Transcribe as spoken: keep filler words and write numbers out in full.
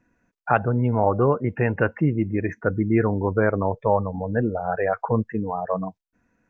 Ad ogni modo, i tentativi di ristabilire un governo autonomo nell'area continuarono.